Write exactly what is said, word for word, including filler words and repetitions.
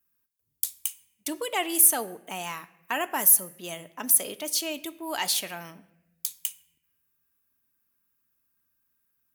Dubu ɗari sau ɗaya a raba sau biyar, amsa ita ce dubu ashirin.